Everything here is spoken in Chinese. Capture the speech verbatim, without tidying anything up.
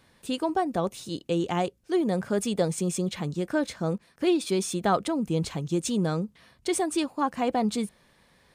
提供半导体、A I、绿能科技等新兴产业课程，可以学习到重点产业技能。这项计划开办至